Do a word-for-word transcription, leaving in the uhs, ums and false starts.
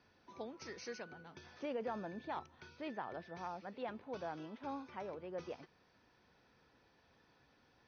红纸是什么呢？这个叫门票。最早的时候，什么店铺的名称，还有这个点。